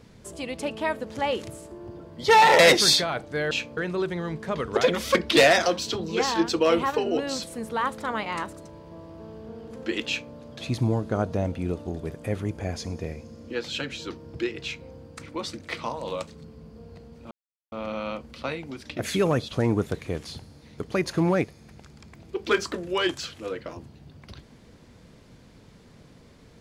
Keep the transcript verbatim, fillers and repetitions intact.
You to take care of the plates. Yes! I forgot, they're in the living room cupboard, right? I didn't forget, I'm still yeah, listening to my own thoughts. Moved since last time I asked. Bitch. She's more goddamn beautiful with every passing day. Yeah, it's a shame she's a bitch. She's worse than Carla. Uh, playing with kids. I feel first. like playing with the kids. The plates can wait. The plates can wait! No, they can't.